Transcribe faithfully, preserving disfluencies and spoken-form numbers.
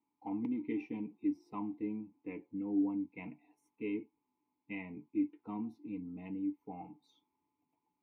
Communication is something that no one can escape, and it comes in many forms.